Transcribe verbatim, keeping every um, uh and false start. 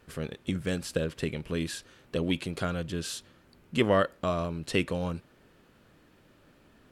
different events that have taken place that we can kind of just give our um, take on.